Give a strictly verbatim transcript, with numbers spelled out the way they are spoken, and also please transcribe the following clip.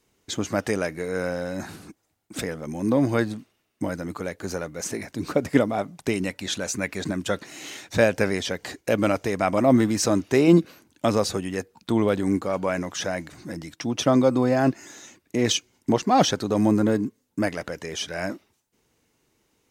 És most már tényleg uh, félve mondom, hogy majd amikor legközelebb beszélgetünk, addigra már tények is lesznek, és nem csak feltevések ebben a témában. Ami viszont tény, az az, hogy ugye túl vagyunk a bajnokság egyik csúcsrangadóján, és most már azt se tudom mondani, hogy meglepetésre